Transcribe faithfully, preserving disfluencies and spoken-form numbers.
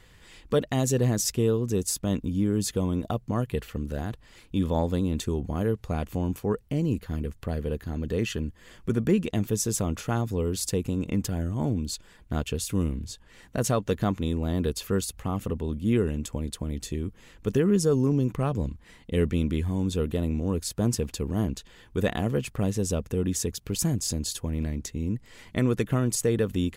But as it has scaled, it's spent years going upmarket from that, evolving into a wider platform for any kind of private accommodation, with a big emphasis on travelers taking entire homes, not just rooms. That's helped the company land its first profitable year in twenty twenty-two, but there is a looming problem. Airbnb homes are getting more expensive to rent, with the average prices up thirty-six percent since twenty nineteen, and with the current state of the